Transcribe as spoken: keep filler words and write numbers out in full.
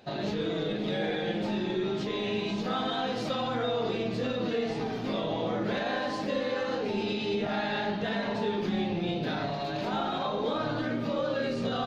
I should yearn to change my sorrow into bliss, for rest till he had that to bring me now. How wonderful is love.